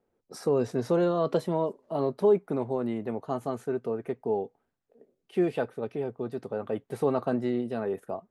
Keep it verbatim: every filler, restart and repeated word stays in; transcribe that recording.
そうですね。それは私も、あの、トーイックの方にでも換算すると結構、きゅうひゃくとかきゅうひゃくごじゅうとかなんかいってそうな感じじゃないですか。